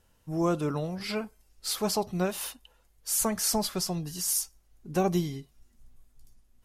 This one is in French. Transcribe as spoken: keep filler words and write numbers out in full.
Bois de Longe, soixante-neuf, cinq cent soixante-dix Dardilly